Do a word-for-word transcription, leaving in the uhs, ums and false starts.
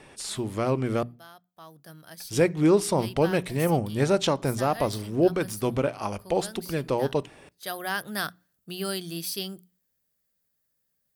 sú veľmi veľmi... Zach Wilson, poďme k nemu. Nezačal ten zápas vôbec dobre, ale postupne to otočil.